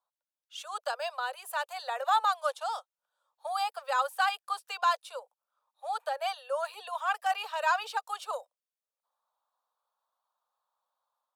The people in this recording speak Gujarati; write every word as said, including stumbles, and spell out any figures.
શું તમે મારી સાથે લડવા માંગો છો? હું એક વ્યાવસાયિક કુસ્તીબાજ છું! હું તને લોહીલુહાણ કરી હરાવી શકું છું.